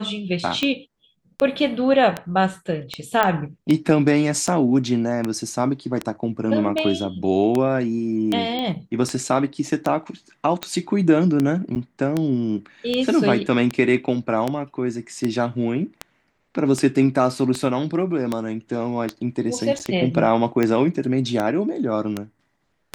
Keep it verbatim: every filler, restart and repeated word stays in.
de Tá. investir porque dura bastante, sabe? E também é saúde, né? Você sabe que vai estar comprando uma coisa Também boa e, é e você sabe que você está auto se cuidando, né? Então, você não isso. vai E também querer comprar uma coisa que seja ruim para você tentar solucionar um problema, né? Então, é com interessante você certeza. comprar uma coisa ou intermediária ou melhor, né?